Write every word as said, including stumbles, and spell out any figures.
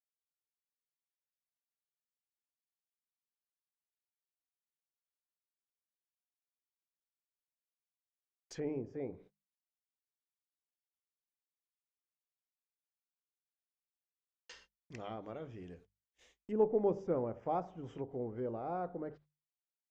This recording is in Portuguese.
Sim, sim. Ah, maravilha. E locomoção, é fácil de se locomover lá? Como é que.